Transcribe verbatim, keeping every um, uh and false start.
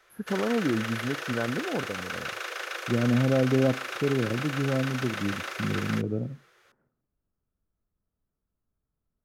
falan oluyor. Yüzmek güvenli mi oradan oraya? Yani herhalde yaptıkları herhalde güvenlidir diye düşünüyorum ya da